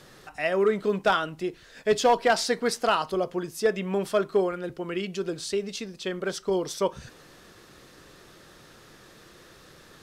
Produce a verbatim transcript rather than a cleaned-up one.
euro in contanti è ciò che ha sequestrato la polizia di Monfalcone nel pomeriggio del sedici dicembre scorso.